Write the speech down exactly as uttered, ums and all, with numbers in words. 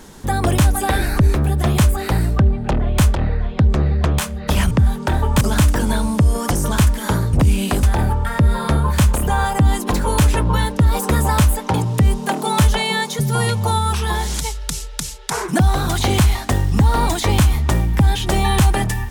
Там рвется, продается. Я гладко, нам будет сладко. Ты стараюсь быть хуже, пытаюсь казаться. И ты такой же, я чувствую кожей. Ночи, ночи.